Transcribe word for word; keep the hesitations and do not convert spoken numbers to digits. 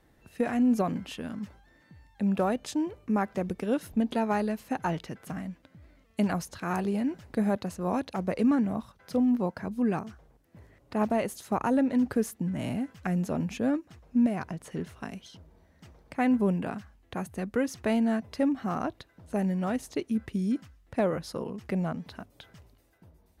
für einen Sonnenschirm. Im Deutschen mag der Begriff mittlerweile veraltet sein. In Australien gehört das Wort aber immer noch zum Vokabular. Dabei ist vor allem in Küstennähe ein Sonnenschirm mehr als hilfreich. Kein Wunder, dass der Brisbaner Tim Hart seine neueste E P Parasol genannt hat.